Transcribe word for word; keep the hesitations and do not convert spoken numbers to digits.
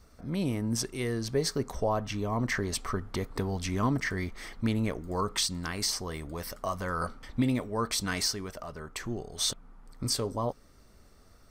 means is basically quad geometry is predictable geometry, meaning it works nicely with other meaning it works nicely with other tools. And so while